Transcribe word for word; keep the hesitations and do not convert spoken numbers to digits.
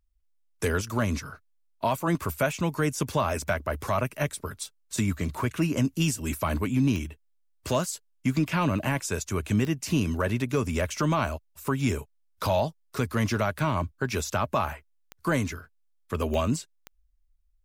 There's Grainger, offering professional-grade supplies backed by product experts so you can quickly and easily find what you need. Plus, you can count on access to a committed team ready to go the extra mile for you. Call, click Grainger dot com, or just stop by. Grainger, for the ones